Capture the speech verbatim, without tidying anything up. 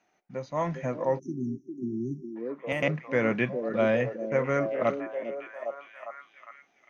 The song has also been covered and parodied by several artists.